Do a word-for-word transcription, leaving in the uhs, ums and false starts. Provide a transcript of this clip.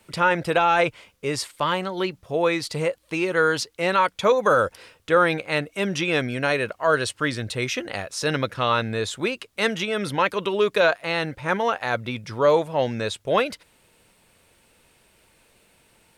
Time to Die is finally poised to hit theaters in October. During an M G M United Artists presentation at CinemaCon this week, M G M's Michael DeLuca and Pamela Abdy drove home this point.